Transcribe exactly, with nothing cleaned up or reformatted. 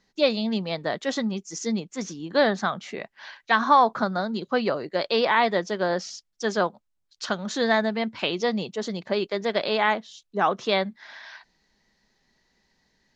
电影里面的，就是你只是你自己一个人上去，然后可能你会有一个 A I 的这个这种程式在那边陪着你，就是你可以跟这个 A I 聊天。